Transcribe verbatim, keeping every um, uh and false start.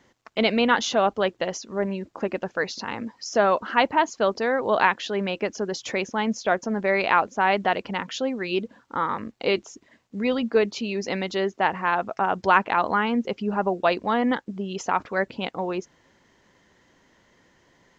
and it may not show up like this when you click it the first time. So high pass filter will actually make it so this trace line starts on the very outside that it can actually read. Um, it's really good to use images that have uh, black outlines. If you have a white one, the software can't always